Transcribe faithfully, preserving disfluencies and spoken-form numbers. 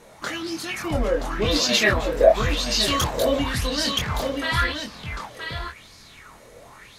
I don't need sex anymore. What is she saying? What is she saying? Told me just to live. Told me just to live.